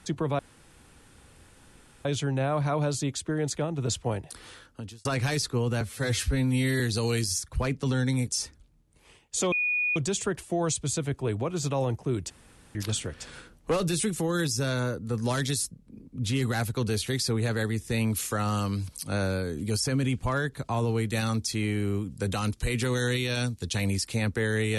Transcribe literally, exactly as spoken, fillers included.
supervisor now. How has the experience gone to this point? Well, just like high school, that freshman year is always quite the learning experience. So District four specifically, what does it all include, your district? Well, District four is uh, the largest geographical district, so we have everything from uh, Yosemite Park all the way down to the Don Pedro area, the Chinese camp area.